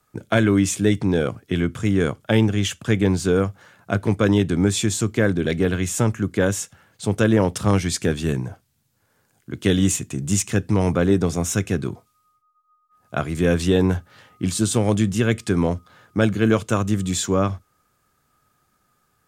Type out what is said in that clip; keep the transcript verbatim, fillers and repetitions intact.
Alois Leitner et le prieur Heinrich Pregenzer, accompagnés de Monsieur Sokal de la galerie Saint-Lucas, sont allés en train jusqu'à Vienne. Le calice était discrètement emballé dans un sac à dos. Arrivés à Vienne, ils se sont rendus directement, malgré l'heure tardive du soir,